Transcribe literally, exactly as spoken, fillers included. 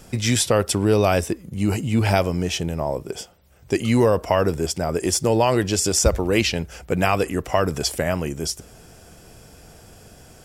did you start to realize that you you have a mission in all of this? That you are a part of this now, that it's no longer just a separation, but now that you're part of this family, this